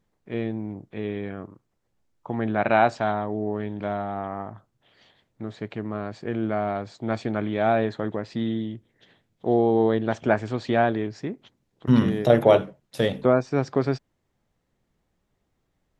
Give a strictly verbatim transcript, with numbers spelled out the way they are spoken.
en, eh, como en la raza o en la, no sé qué más, en las nacionalidades o algo así, o en las clases sociales, ¿sí? Mm, Porque tal cual, sí. todas esas cosas